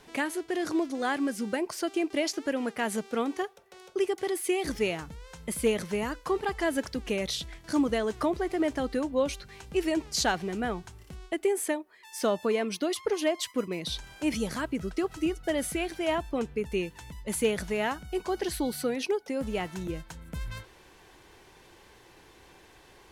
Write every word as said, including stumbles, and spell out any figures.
Casa para remodelar, mas o banco só te empresta para uma casa pronta? Liga para a C R V A. A C R V A compra a casa que tu queres, remodela completamente ao teu gosto e vende-te chave na mão. Atenção, só apoiamos dois projetos por mês. Envia rápido o teu pedido para c r v a ponto p t. A C R V A encontra soluções no teu dia-a-dia.